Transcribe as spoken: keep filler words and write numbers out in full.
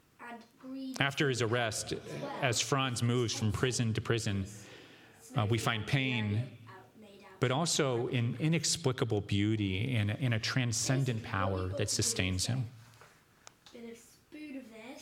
After his arrest, as Franz moves from prison to prison, uh, we find pain, but also an inexplicable beauty and a, and a transcendent power that sustains him.